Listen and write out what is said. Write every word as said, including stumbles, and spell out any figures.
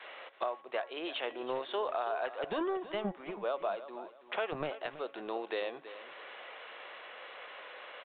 uh, their age, I don't know. So uh, I, I don't know them really well, but I do try to make effort to know them.